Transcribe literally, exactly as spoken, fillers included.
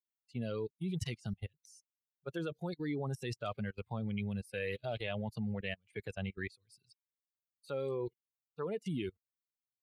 you know, you can take some hits. But there's a point where you want to say stop, and there's a point when you want to say, okay, I want some more damage because I need resources. So throwing it to you,